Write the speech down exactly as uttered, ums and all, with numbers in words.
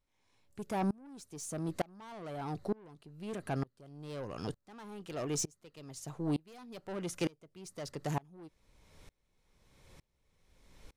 pitää muistissa, mitä malleja on kulloinkin virkannut ja neulonut. Tämä henkilö oli siis tekemässä huivia ja pohdiskeli, että pistäisikö tähän huiviin